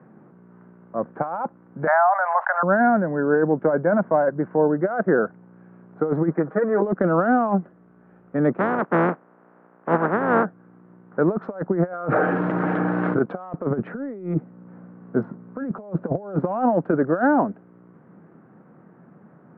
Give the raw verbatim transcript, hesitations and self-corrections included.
up top, down, and looking around, and we were able to identify it before we got here. So as we continue looking around in the canopy, over here, it looks like we have the top of a tree that's pretty close to horizontal to the ground.